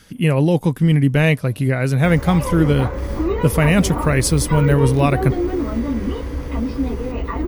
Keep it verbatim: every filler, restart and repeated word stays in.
you know, a local community bank like you guys, and having come through the, the financial crisis when there was a lot of con-